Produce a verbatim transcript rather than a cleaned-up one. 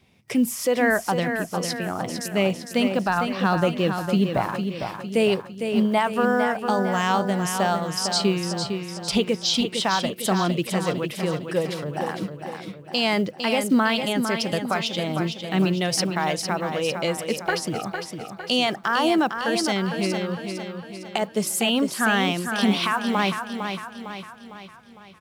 consider, consider other people's other feelings. feelings. They think they about think how about they give how feedback. They, feedback. They, they never they never allow themselves, themselves to, to take a cheap take shot a cheap at someone because it would feel good for them. For them. And, and I guess my I guess answer my to the answer question, question, I mean, no surprise, I mean, no probably, surprise, is it's personal. It's personal. And I am a person, am a person who, who, who, at the same time, time can have my